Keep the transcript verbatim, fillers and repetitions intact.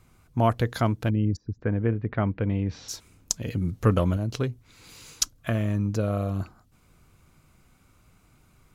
MarTech companies, sustainability companies, um, predominantly. And uh,